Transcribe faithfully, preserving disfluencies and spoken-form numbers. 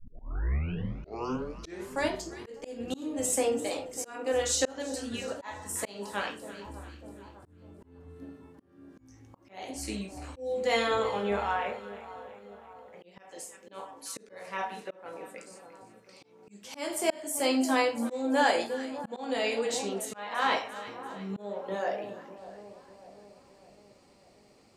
different, but they mean the same thing. So I'm going to show them to you at the same time. Okay, so you pull down on your eye, and you have this not super happy look on your face. You can say at the same time, mon œil, mon œil, which means my eye, mon œil.